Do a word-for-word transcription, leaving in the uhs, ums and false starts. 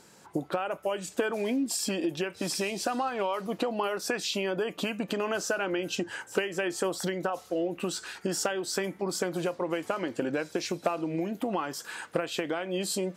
o cara pode ter um índice de eficiência maior do que o maior cestinha da equipe, que não necessariamente fez aí seus trinta pontos e saiu cem por cento de aproveitamento. Ele deve ter chutado muito mais para chegar nisso,